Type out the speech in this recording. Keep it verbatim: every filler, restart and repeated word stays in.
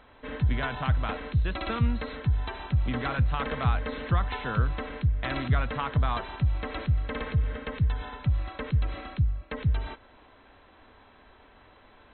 We got to talk about systems. We've got to talk about structure, and we've got to talk about